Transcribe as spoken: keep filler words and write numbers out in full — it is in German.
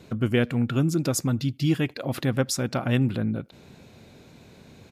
Bewertungen drin sind, dass man die direkt auf der Webseite einblendet.